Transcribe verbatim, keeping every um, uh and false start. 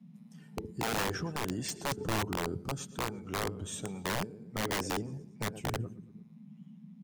Il est journaliste pour le Boston Globe Sunday Magazine Nature.